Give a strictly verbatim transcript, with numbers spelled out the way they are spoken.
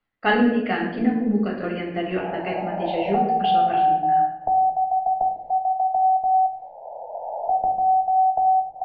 Cal indicar en quina convocatòria anterior d'aquest mateix ajut es va presentar.